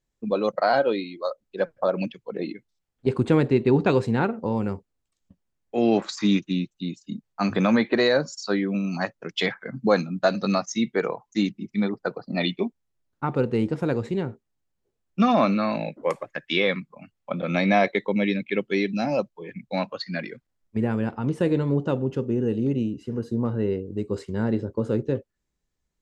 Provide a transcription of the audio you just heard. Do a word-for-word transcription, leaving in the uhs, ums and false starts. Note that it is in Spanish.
un valor raro y va a querer pagar mucho por ello. Y escúchame, ¿te, te gusta cocinar o no? Uf, sí, sí, sí, sí. Aunque no me creas, soy un maestro chef. ¿eh? Bueno, tanto no así, pero sí, sí, sí me gusta cocinar. ¿Y tú? Ah, pero ¿te dedicas a la cocina? No, no, por pasatiempo. Cuando no hay nada que comer y no quiero pedir nada, pues me pongo a cocinar yo. Mirá, mirá, a mí sabe que no me gusta mucho pedir delivery, siempre soy más de, de cocinar y esas cosas, ¿viste?